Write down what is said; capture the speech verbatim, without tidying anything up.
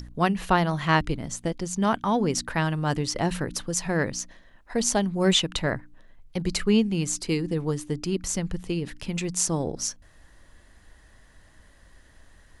One final happiness that does not always crown a mother's efforts was hers. Her son worshipped her, and between these two there was the deep sympathy of kindred souls.